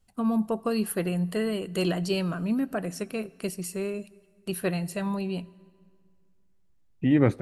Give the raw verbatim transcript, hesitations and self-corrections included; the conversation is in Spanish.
como un poco diferente de, de la yema. A mí me parece que, que sí se diferencian muy bien. Y bastante.